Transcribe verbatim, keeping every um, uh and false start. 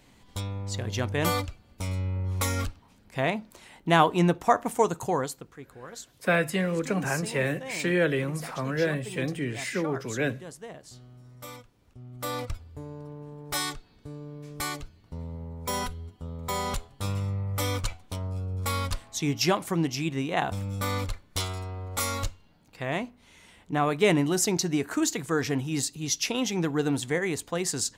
See how I jump in? Okay. Now, in the part before the chorus, the pre-chorus, 在进入正坛前，施乐灵曾任选举事务主任。So you jump from the G to the F. Okay. Now again, in listening to the acoustic version, he's he's changing the rhythms various places.